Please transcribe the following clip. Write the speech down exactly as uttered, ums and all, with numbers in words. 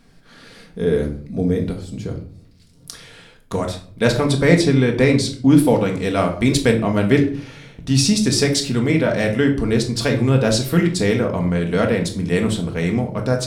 øh, momenter, synes jeg. Godt. Lad os komme tilbage til dagens udfordring, eller benspænd, om man vil. De sidste seks kilometer er et løb på næsten tre hundrede. Der er selvfølgelig tale om lørdagens Milano Sanremo, og der